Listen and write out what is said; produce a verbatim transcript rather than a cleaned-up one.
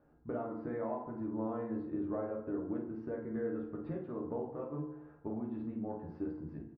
But I would say offensive line is, is right up there with the secondary. There's potential of both of them, but we just need more consistency.